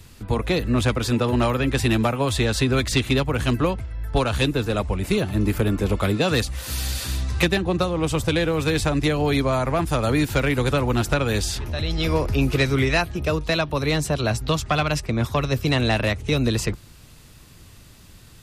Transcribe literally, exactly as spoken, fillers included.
¿Por qué no se ha presentado una orden que, sin embargo, sí ha sido exigida, por ejemplo, por agentes de la policía en diferentes localidades? ¿Qué te han contado los hosteleros de Santiago y Barbanza? David Ferreiro, ¿qué tal? Buenas tardes. ¿Qué tal, Íñigo? Incredulidad y cautela podrían ser las dos palabras que mejor definan la reacción del sector